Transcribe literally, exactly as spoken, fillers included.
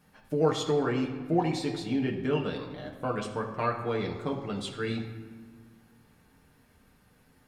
Four-story, forty-six unit building at Furnace Brook Parkway and Copeland Street